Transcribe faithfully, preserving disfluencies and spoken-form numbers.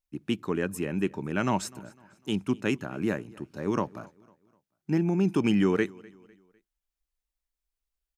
di piccole aziende come la nostra, in tutta Italia e in tutta Europa. Nel momento migliore